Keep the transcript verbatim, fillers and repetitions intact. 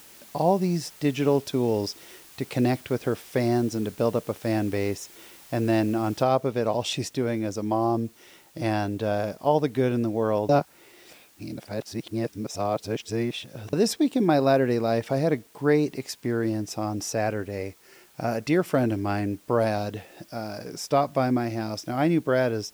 all these digital tools to connect with her fans and to build up a fan base. And then on top of it, all she's doing as a mom and uh, all the good in the world. Uh, this week in my Latter-day Life, I had a great experience on Saturday. Uh, a dear friend of mine, Brad, uh, stopped by my house. Now, I knew Brad as